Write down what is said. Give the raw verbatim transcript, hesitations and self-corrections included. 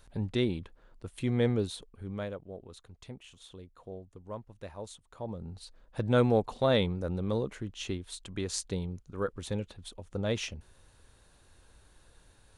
Indeed, the few members who made up what was contemptuously called the rump of the House of Commons had no more claim than the military chiefs to be esteemed the representatives of the nation.